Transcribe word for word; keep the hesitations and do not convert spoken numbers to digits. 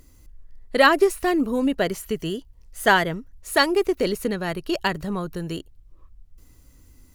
రాజస్థాన్ భూమి పరిస్థితి, సారం, సంగతి తెలిసిన వారికి అర్థమవుతుంది.